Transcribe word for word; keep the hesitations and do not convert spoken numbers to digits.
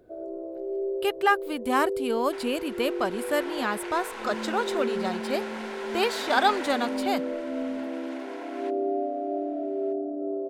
કેટલાક વિદ્યાર્થીઓ જે રીતે પરિસરની આસપાસ કચરો છોડી જાય છે, તે શરમજનક છે.